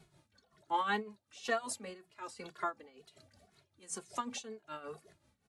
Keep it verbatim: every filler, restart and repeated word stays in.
on shells made of calcium carbonate is a function of